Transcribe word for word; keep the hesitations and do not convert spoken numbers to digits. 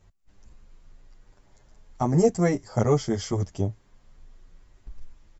а мне твои хорошие шутки